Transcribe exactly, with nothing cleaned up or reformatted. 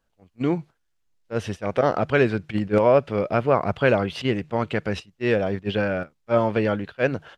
contre nous. Ça, c'est certain. Après, les autres pays d'Europe, euh, à voir. Après, la Russie, elle n'est pas en capacité, elle arrive déjà pas à envahir l'Ukraine.